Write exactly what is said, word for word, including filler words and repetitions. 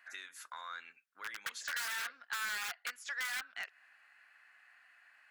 active on where you most Instagram, uh, Instagram at